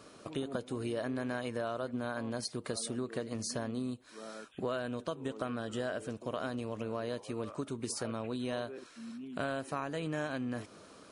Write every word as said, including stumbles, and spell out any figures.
الحقيقة هي أننا إذا أردنا أن نسلك السلوك الإنساني ونطبق ما جاء في القرآن والروايات والكتب السماوية فعلينا أن